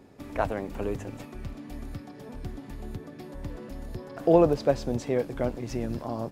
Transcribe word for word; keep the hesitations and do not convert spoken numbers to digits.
gathering pollutants. All of the specimens here at the Grant Museum are